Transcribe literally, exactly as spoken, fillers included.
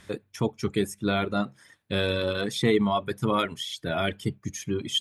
Çok çok eskilerden e, şey muhabbeti varmış işte erkek güçlü işte